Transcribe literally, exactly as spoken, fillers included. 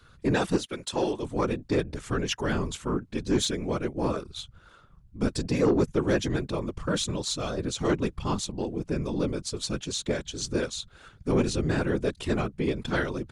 Enough has been told of what it did to furnish grounds for deducing what it was, but to deal with the regiment on the personal side is hardly possible within the limits of such a sketch as this, though it is a matter that cannot be entirely